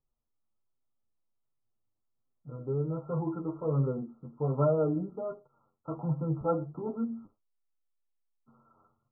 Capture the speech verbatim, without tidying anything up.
É bem nessa rua que eu tô falando aí. Se for, vai ali, já tá concentrado tudo.